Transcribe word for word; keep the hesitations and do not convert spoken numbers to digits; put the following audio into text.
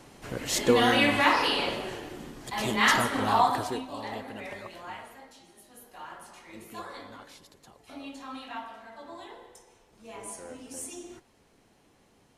Story. No, you're right. I can't and talk loud because we're all up in a bathroom. Realized that Jesus was God's true It'd be son. Obnoxious to talk about. Can you tell me about the purple balloon? Yes. Well, you see.